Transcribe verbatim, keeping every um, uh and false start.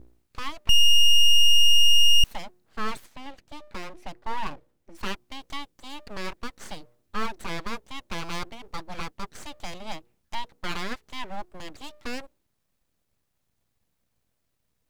हार्सफील्ड के कान से कोयल, जापी के कीटमार पक्षी और जावा के तालाबी बगुला पक्षी के लिए एक पड़ाव के रूप में भी काम